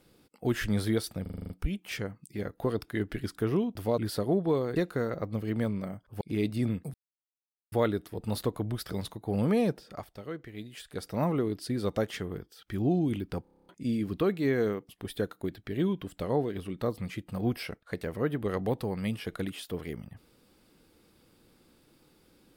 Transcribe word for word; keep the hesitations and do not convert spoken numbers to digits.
Очень известная притча, я коротко ее перескажу. Два лесоруба, река одновременно, и один валит вот настолько быстро, насколько он умеет, а второй периодически останавливается и затачивает пилу или топор. И в итоге, спустя какой-то период, у второго результат значительно лучше, хотя вроде бы работал он меньшее количество времени.